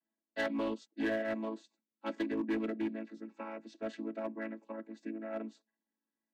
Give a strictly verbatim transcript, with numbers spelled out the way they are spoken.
At most, yeah, at most. I think they would be able to beat Memphis in five, especially without Brandon Clark and Steven Adams.